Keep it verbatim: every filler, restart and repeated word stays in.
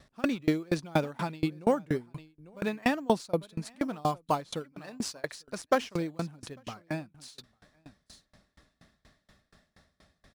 Honeydew is neither honey nor dew, but an animal substance given off by certain insects, especially when hunted by ants.